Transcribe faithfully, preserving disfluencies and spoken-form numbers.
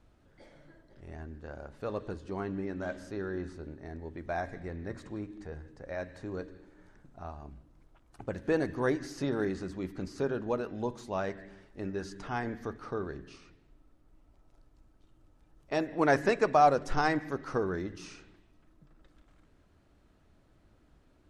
And uh, Philip has joined me in that series, and, and we'll be back again next week to, to add to it. Um, but it's been a great series as we've considered what it looks like in this time for courage. And when I think about a time for courage,